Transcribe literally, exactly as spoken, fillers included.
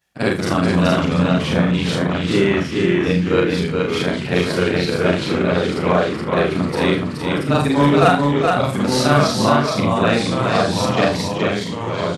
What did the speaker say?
Over time, we'll now showing you some ideas, inputs, inputs, showing case studies, so that's what I provide, provide from to you. Nothing wrong with that, nothing wrong with that. Sounds like in place, I suggest, suggest.